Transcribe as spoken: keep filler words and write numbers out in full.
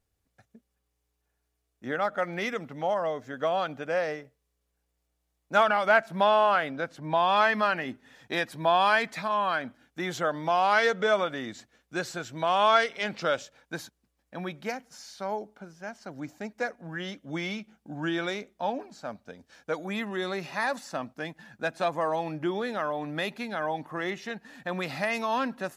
You're not going to need them tomorrow if you're gone today. No, no, that's mine. That's my money. It's my time. These are my abilities. This is my interest. This, and we get so possessive. We think that re, we really own something, that we really have something that's of our own doing, our own making, our own creation, and we hang on to